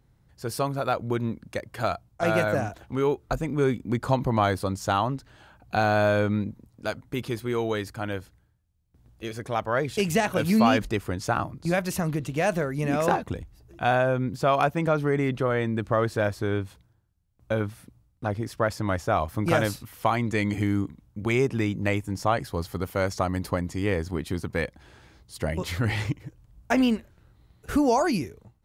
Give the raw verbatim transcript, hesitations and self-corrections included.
So songs like that wouldn't get cut. I um, get that. We all, I think we we compromised on sound, um, like because we always kind of it was a collaboration. Exactly. Of you five need, different sounds. You have to sound good together, you know. Exactly. Um, so I think I was really enjoying the process of of like expressing myself and kind yes. of finding who weirdly Nathan Sykes was for the first time in twenty years, which was a bit strange. Well, I mean, who are you?